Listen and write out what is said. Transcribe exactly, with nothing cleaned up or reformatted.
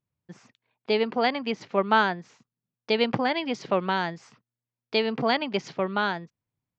They've been planning this for months. They've been planning this for months. They've been planning this for months.